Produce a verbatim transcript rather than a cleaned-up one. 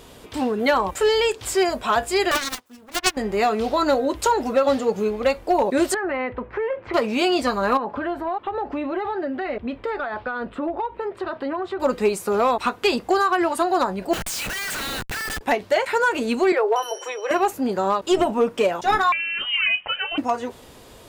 제품은요 플리츠 바지를 했는데요. 요거는 오천구백 원 주고 구입을 했고 요즘에 또 플리츠가 유행이잖아요. 그래서 한번 구입을 해봤는데 밑에가 약간 조거 팬츠 같은 형식으로 돼 있어요. 밖에 입고 나가려고 산 건 아니고 집에서 할 때 편하게 입으려고 한번 구입을 해봤습니다. 입어볼게요. 짜란! 바지